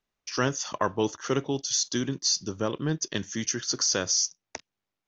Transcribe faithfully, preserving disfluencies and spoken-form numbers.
Strengths are both critical to students' development and future success.